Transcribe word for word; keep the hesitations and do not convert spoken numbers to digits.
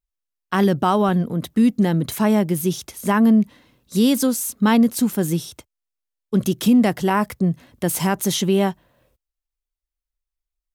Alle Bauern und Büdner mit Feiergesicht sangen »Jesus, meine Zuversicht«, und die Kinder klagten, das Herze schwer,